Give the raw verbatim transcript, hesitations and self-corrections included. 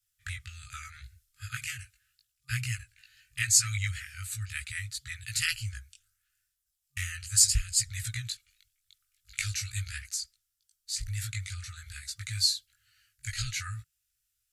People, um, I get it. I get it. And so you have, for decades, been attacking them. And this has had significant cultural impacts. Significant cultural impacts, because the culture